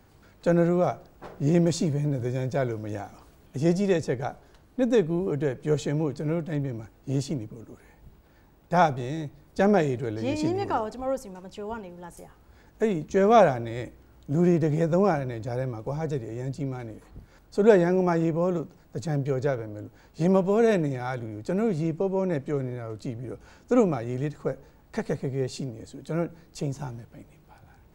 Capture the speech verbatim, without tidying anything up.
ကျွန်တော်တို့ကရေမရှိဘဲနဲ့တရားကြလို့မရအောင်အရေးကြီးတဲ့အချက်ကနှစ်သက်ကူအတွက်ပျော်ရွှင်မှုကျွန်တော်တို့တိုင်းပြည်မှာရေရှိနေဖို့လိုတယ်ဒါအပြင်ကျမ်းမာရေးအတွက်လည်းရေရှိနေတယ်ရေမြစ်ကတော့ကျွန်တော်တို့စီမှာမကြွယ်ဝနေဘူးလားဆရာအဲ့ဒီကြွယ်ဝတာနဲ့လူတွေတကယ်သုံးရတယ်နဲ့ကြားထဲမှာကွာဟချက်တွေအရင်ကြီးမှနေတယ်ဆိုတော့ရန်ကုန်မှာရေပေါ်လို့တချမ်းပျော်ကြပဲမယ်လို့ရေမပေါ်တဲ့နေရာလူကျွန်တော်တို့ရေပေါ်ပေါ်နဲ့ပျော်နေတာကိုကြည့်ပြီးတော့သူတို့မှရေလေးတစ်ခွက်ခက်ခက်ခက်ခဲရှိနေဆိုကျွန်တော်ချိန်ဆမယ်ပိုင်နေ